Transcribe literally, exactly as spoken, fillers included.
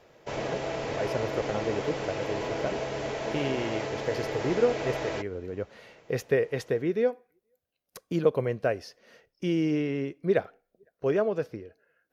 vais a nuestro canal de YouTube, Carrete Digital, y buscáis este libro, este libro, digo yo, este, este vídeo, y lo comentáis. Y mira, podríamos decir,